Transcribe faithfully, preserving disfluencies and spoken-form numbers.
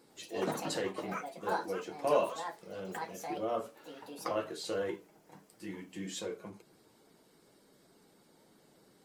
taking the wedge apart. And if you have, like I say, do do so completely.